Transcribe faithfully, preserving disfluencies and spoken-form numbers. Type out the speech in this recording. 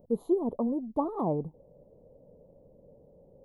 if she had only died.